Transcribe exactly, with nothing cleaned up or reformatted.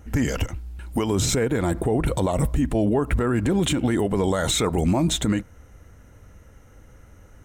theater. Willis said, and I quote, "A lot of people worked very diligently over the last several months to make